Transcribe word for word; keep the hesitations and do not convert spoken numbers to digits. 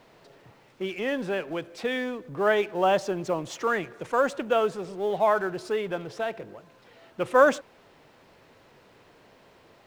He ends it with two great lessons on strength. The first of those is a little harder to see than the second one. The first